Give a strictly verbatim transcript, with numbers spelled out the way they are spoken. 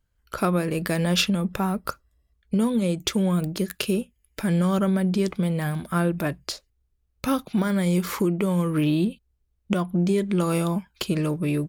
Kabalega National Park nongo i tung agiki pa nota madit me nam Albert. Park man aye pud dong ori dok dit loyo ki lobo Uganda.